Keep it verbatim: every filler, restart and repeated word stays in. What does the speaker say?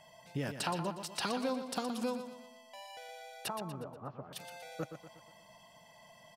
Yeah, yeah Town, Town, Townville? Townsville? Townville, that's right.